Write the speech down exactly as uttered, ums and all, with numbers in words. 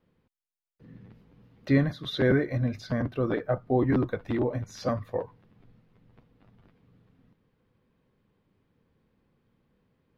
Tiene su sede en el Centro de Apoyo Educativo en Sanford.